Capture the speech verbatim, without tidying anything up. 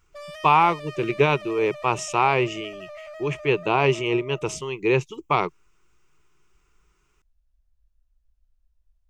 pago, tá ligado? É passagem, hospedagem, alimentação, ingresso, tudo pago.